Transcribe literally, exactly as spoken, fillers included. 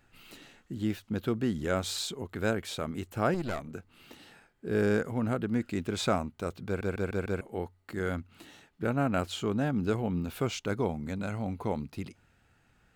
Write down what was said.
gift med Tobias och verksam i Thailand. Hon hade mycket intressant att berätta och bland annat så nämnde hon första gången när hon kom till